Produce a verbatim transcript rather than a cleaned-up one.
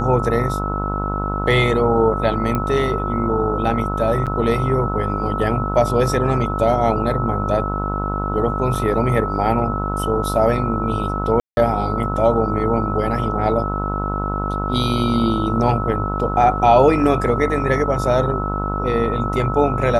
o tres, pero realmente lo- la amistad del colegio, pues no, ya pasó de ser una amistad a una hermandad. Yo los considero mis hermanos, so- saben mis historias, han estado conmigo en buenas y malas. Y no, pues, to- a, a hoy no, creo que tendría que pasar eh, el tiempo